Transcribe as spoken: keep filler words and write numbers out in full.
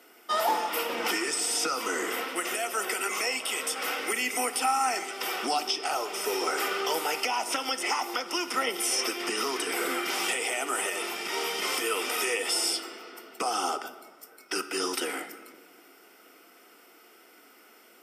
This summer, we're never gonna make it. We need more time. Watch out for... Oh my god, someone's hacked my blueprints! The Builder. Hey, Hammerhead. Build this. Bob, the Builder.